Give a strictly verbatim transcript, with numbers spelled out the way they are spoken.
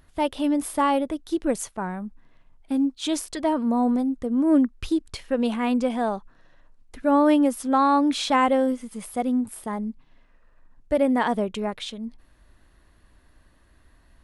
that came inside the keeper's farm, and just at that moment the moon peeped from behind a hill, throwing its long shadows at the setting sun, but in the other direction.